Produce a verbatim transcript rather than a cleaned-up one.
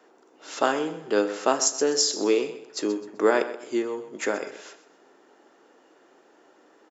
Find the fastest way to Bright Hill Drive